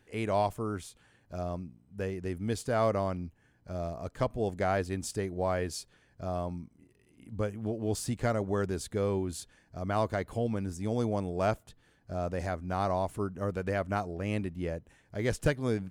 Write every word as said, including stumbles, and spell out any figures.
eight offers. Um, they, they've missed out on uh, a couple of guys in-state wise, um, but we'll, we'll see kind of where this goes. Uh, Malachi Coleman is the only one left. Uh, they have not offered, or that they have not landed yet. I guess technically